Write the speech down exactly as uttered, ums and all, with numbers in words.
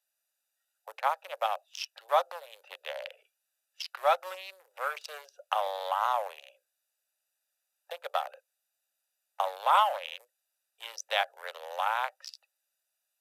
We're talking about struggling today. Struggling versus allowing. Think about it. Allowing is that relaxed